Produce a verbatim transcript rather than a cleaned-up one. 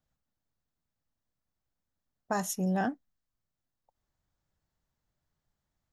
Fácil, ¿ah?